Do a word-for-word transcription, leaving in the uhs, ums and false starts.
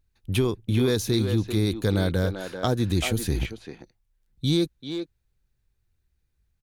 جو U S A, you کے، Canada آدی دیشوں سے ہیں۔ یہ